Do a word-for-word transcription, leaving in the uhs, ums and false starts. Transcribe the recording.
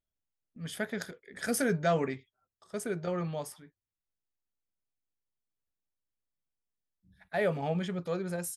مش فاكر، خ- خسر الدوري. خسر الدوري المصري. ايوه، ما هو مش بالطريقه دي بس.